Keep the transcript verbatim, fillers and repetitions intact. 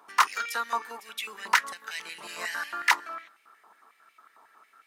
Yotama kukujua nitakadilia.